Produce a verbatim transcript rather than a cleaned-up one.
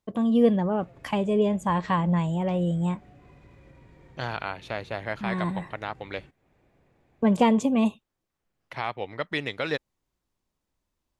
ก็ต้องยื่นแต่ว่าแบบใครจะเรียนสาขาไหนอะไรอย่างเงี้ยอ่าอ่าใช่ใช่คอ่ล้ายๆกับของคาณะผมเลยเหมือนกันใช่ไหมครับผมก็ปีหนึ่งก็เรียน